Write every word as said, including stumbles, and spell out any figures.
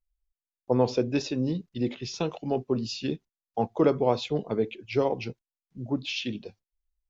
Pendant cette décennie, il écrit cinq romans policiers en collaboration avec George Goodchild.